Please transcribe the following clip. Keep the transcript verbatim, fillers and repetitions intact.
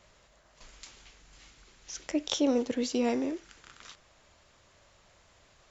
с какими друзьями